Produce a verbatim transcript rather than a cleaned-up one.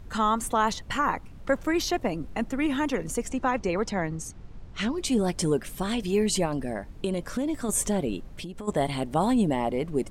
com slash pack for free shipping and three sixty-five day returns. How would you like to look five years younger? In a clinical study, people that had volume added with